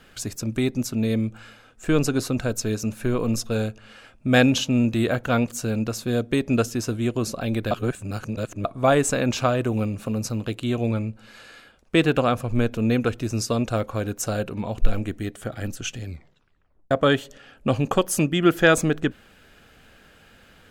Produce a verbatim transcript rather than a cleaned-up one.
sich zum Beten zu nehmen für unser Gesundheitswesen, für unsere Menschen, die erkrankt sind, dass wir beten, dass dieser Virus eingedämmt wird, nach weise Entscheidungen von unseren Regierungen. Betet doch einfach mit und nehmt euch diesen Sonntag heute Zeit, um auch da im Gebet für einzustehen. Ich habe euch noch einen kurzen Bibelvers mitgebracht.